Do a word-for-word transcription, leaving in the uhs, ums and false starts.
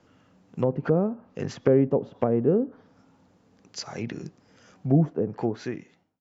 Nautica and Sperry Top Spider, Cider, Boost and Kose.